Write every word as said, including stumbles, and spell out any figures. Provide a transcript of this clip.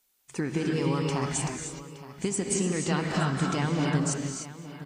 through video or text. Visit Scener dot com to download and